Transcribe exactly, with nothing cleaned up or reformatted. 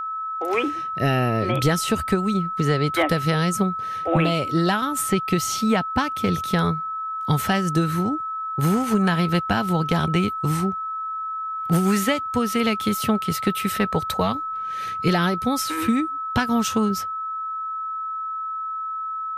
Oui. Euh, mais... Bien sûr que oui, vous avez tout bien à fait raison. Oui. Mais là, c'est que s'il n'y a pas quelqu'un en face de vous, vous, vous n'arrivez pas à vous regarder vous. Vous vous êtes posé la question, qu'est-ce que tu fais pour toi ? Et la réponse fut, pas grand-chose.